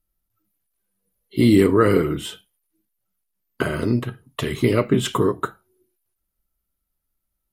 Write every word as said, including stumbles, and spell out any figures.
He arose, and, taking up his crook,